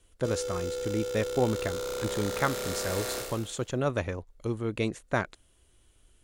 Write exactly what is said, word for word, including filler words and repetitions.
Philistines to leave their former camp and to encamp themselves upon such another hill over against that.